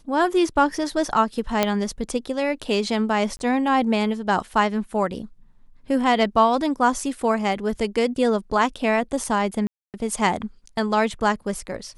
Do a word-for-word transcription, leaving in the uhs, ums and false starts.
One of these boxes was occupied on this particular occasion by a stern-eyed man of about five and forty, who had a bald and glossy forehead with a good deal of black hair at the sides and of his head, and large black whiskers.